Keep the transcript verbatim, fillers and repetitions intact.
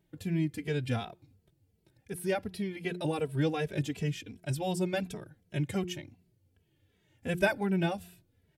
opportunity to get a job. It's the opportunity to get a lot of real-life education, as well as a mentor and coaching. And if that weren't enough,